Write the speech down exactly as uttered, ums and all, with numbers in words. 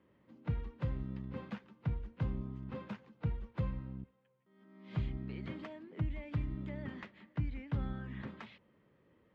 Bilirəm ürəyində biri var.